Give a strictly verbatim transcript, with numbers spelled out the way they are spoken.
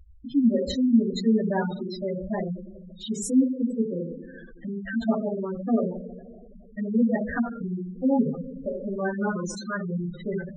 Thinking that two and two are about to take place, she seized the scissors and cut off all my clothes, and with that cut me all but for my mother's tiny chair.